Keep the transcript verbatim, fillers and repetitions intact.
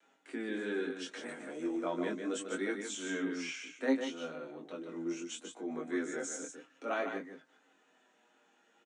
que escrevem ilegalmente nas paredes os tags. O António Araújo destacou uma vez essa praga